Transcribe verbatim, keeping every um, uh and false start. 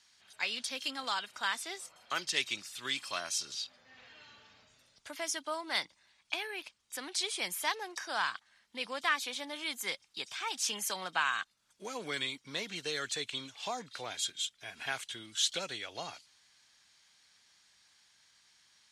Are you taking a lot of classes? I'm taking three classes. Professor Bowman, Eric 怎么只选三门课啊？美国大学生的日子也太轻松了吧？ Well, Winnie, maybe they are taking hard classes and have to study a lot.